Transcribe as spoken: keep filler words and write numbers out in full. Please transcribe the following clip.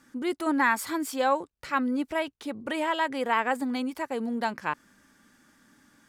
ब्रिटनआ सानसेयाव थामनिफ्राय खेबब्रैहालागै रागा जोंनायनि थाखाय मुंदांखा।